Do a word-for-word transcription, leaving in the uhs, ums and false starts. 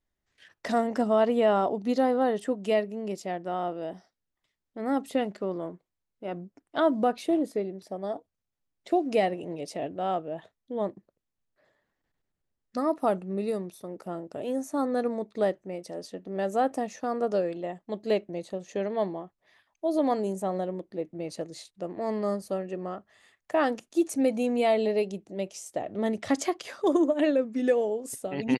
Kanka var ya o bir ay var ya çok gergin geçerdi abi. Ya ne yapacaksın ki oğlum? Ya abi bak şöyle söyleyeyim sana. Çok gergin geçerdi abi. Ulan ne yapardım biliyor musun kanka? İnsanları mutlu etmeye çalışırdım. Ya zaten şu anda da öyle. Mutlu etmeye çalışıyorum ama o zaman da insanları mutlu etmeye çalışırdım. Ondan sonracıma kanka gitmediğim yerlere gitmek isterdim. Hani kaçak yollarla bile olsa.